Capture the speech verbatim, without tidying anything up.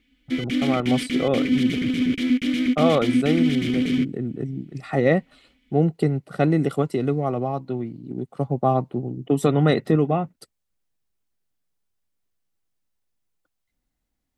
في المجتمع المصري آه ال آه إزاي ال ال ال ال الحياة ممكن تخلّي الإخوات يقلبوا على بعض وي ويكرهوا بعض وتوصل إن هُم يقتلوا بعض.